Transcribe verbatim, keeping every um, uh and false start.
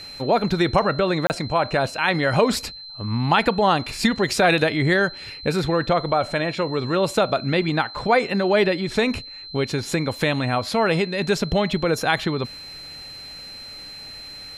Welcome to the Apartment Building Investing Podcast. I'm your host, Michael Blank. Super excited that you're here. This is where we talk about financial with real estate, but maybe not quite in the way that you think, which is single family house. Sorry, it disappoints you, but it's actually with a